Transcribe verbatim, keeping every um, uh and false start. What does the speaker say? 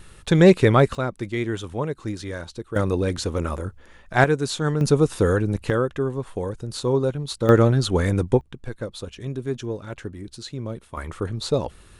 To make him, I clapped the gaiters of one ecclesiastic round the legs of another, added the sermons of a third and the character of a fourth, and so let him start on his way in the book to pick up such individual attributes as he might find for himself.